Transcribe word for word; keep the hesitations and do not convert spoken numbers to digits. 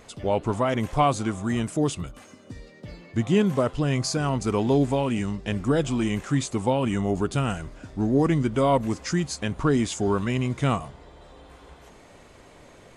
while providing positive reinforcement. Begin by playing sounds at a low volume and gradually increase the volume over time, rewarding the dog with treats and praise for remaining calm.